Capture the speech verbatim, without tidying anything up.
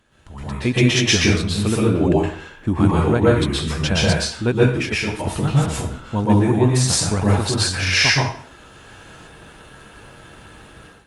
H H Jones and Philip Ward, who were regulars in the chest, led the bishop off the platform, while the audience sat breathless and shocked.